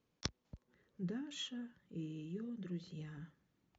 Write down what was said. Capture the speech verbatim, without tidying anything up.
даша и ее друзья